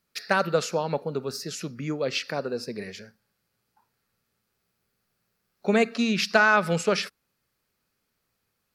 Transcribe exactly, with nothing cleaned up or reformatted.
estado da sua alma quando você subiu a escada dessa igreja? Como é que estavam suas